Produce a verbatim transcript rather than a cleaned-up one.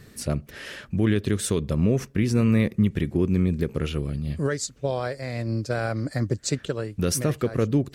Более трехсот домов признаны непригодными для проживания. Доставка продуктов